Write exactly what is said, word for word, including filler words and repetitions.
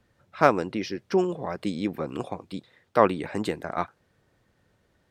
汉文帝是中华第一文皇帝，道理也很简单啊。